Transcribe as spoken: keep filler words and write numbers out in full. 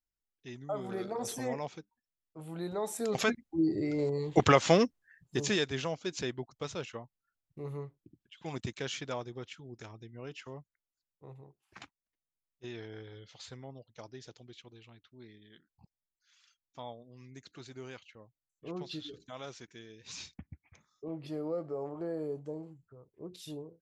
Et nous, Ah, vous les euh, à ce lancez, moment-là, en fait, vous les lancez au en fait, truc et... et- au plafond, et tu sais, il y a des gens, en fait, ça avait beaucoup de passages, tu vois. Mhm, Du coup, on était cachés derrière des voitures ou derrière des murets, tu vois. mhm. Et euh, forcément, on regardait, ça tombait sur des gens et tout, et enfin, on explosait de rire, tu vois. Et je pense Ok, que ce souvenir-là, c'était. ok, ouais, bah en vrai, dingue, quoi. Ok.